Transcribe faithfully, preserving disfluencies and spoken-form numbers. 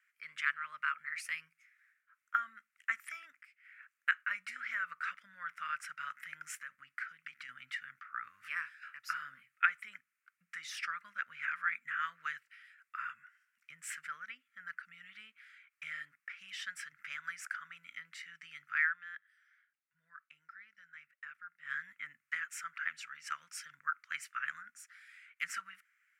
in general about nursing? Um, I think I do have a couple more thoughts about things that we could be doing to improve. Yeah, absolutely. Um, I think the struggle that we have right now with um, incivility in the community and patients and families coming into the environment more angry than they've ever been, and that sometimes results in workplace violence. And so we've